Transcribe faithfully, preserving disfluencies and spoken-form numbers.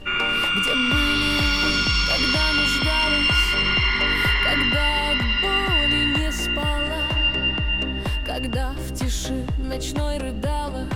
Где были вы, когда нуждалась, когда от боли не спала, когда в тиши ночной рыдала?